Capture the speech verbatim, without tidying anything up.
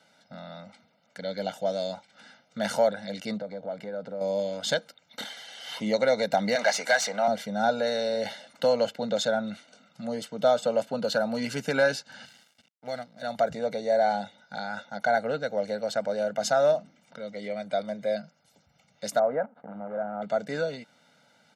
Uh, creo que le ha jugado mejor el quinto que cualquier otro set. Y yo creo que también casi casi, ¿no? Al final eh, todos los puntos eran muy disputados, todos los puntos eran muy difíciles. Bueno, era un partido que ya era a, a cara cruz, de cualquier cosa podía haber pasado. Creo que yo mentalmente he estado bien, si no me hubiera ganado el partido, y